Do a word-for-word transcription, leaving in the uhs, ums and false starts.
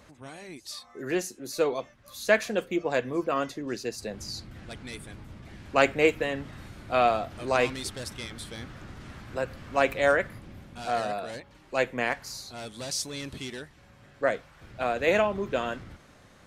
Right. Resist so a section of people had moved on to Resistance. Like Nathan. Like Nathan. Uh, of like Mommy's Best Games fame. Let, like Eric. Uh, uh, Eric, right. Like Max. Uh, Leslie and Peter. Right. Uh, they had all moved on.